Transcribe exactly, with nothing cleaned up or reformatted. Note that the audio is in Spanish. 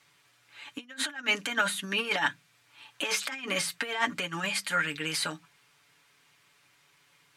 Y no solamente nos mira, está en espera de nuestro regreso.